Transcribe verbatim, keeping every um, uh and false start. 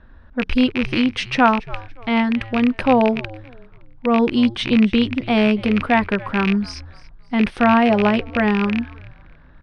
Repeat with each chop, and, when cold, roll each in beaten egg and cracker crumbs, and fry a light brown.